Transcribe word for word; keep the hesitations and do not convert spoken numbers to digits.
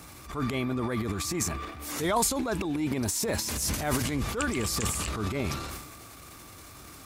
per game in the regular season. They also led the league in assists, averaging thirty assists per game.